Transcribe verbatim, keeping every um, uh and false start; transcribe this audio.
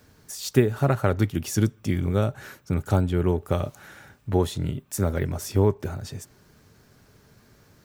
してハラハラドキドキするっていうのがその感情老化防止につながりますよって話です。